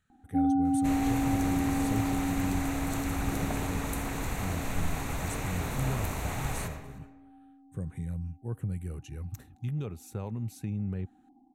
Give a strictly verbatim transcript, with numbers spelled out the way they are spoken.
Look at his website. Check out his social media. From him. Where can they go, Jim? You can go to seldom seen maple